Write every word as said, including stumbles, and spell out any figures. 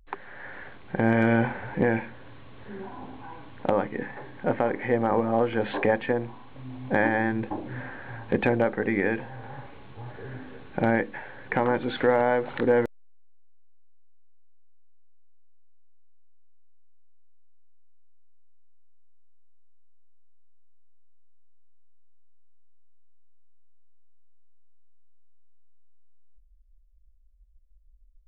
Uh, yeah. I like it. I thought it came out well. I was just sketching, and it turned out pretty good. Alright, comment, subscribe, whatever.